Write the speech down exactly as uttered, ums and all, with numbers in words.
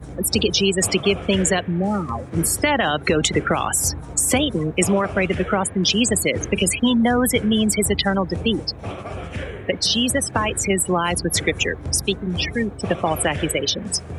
wants to get Jesus to give things up now instead of go to the cross. Satan is more afraid of the cross than Jesus is because he knows it means his eternal defeat. But Jesus fights his lies with Scripture, speaking truth to the false accusations.